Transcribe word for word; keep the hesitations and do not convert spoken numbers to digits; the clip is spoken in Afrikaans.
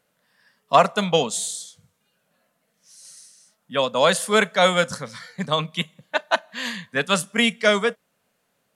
Hartenbos. Ja, daar is voor COVID, dankie. Dit was pre-COVID.